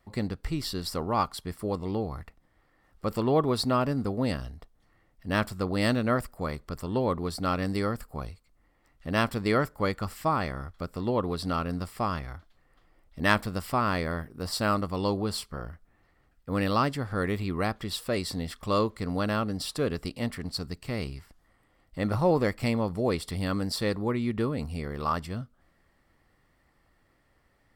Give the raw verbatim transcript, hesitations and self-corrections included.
broke into pieces the rocks before the Lord. But the Lord was not in the wind. And after the wind an earthquake, but the Lord was not in the earthquake. And after the earthquake a fire, but the Lord was not in the fire. And after the fire the sound of a low whisper. And when Elijah heard it, he wrapped his face in his cloak, and went out and stood at the entrance of the cave. And behold, there came a voice to him, and said, What are you doing here, Elijah?